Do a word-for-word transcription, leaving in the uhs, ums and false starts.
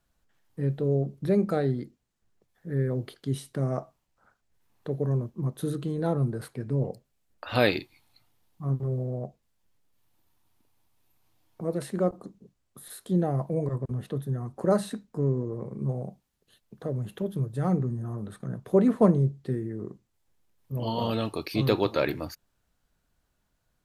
えっと、前回、えーお聞きしたところの、まあ、続きになるんですけど、はい。あの、私がく好きな音楽の一つにはクラシックの多分一つのジャンルになるんですかね、ポリフォニーっていうのああ、がなんか聞いたことああると思う。ります。